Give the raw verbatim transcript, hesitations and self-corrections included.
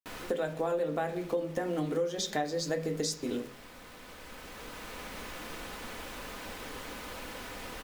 per la qual el barri compta amb nombroses cases d'aquest estil.